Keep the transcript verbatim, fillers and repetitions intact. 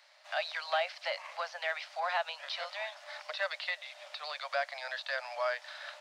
Uh, your life that wasn't there before having children? Once you have a kid, you totally go back and you understand why